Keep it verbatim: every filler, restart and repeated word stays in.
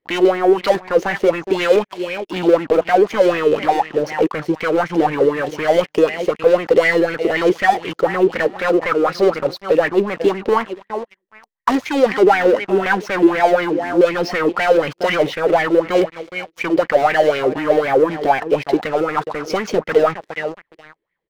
Siento que bueno, esto tengo buena conciencia, pero